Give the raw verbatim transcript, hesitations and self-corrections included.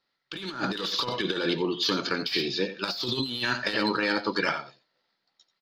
Prima dello scoppio della Rivoluzione francese la sodomia era un reato grave.